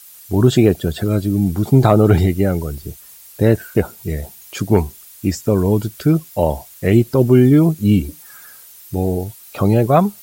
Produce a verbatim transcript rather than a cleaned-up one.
모르시겠죠? 제가 지금 무슨 단어를 얘기한 건지. death, 예, 죽음. is the road to a, A W E. 뭐, 경외감?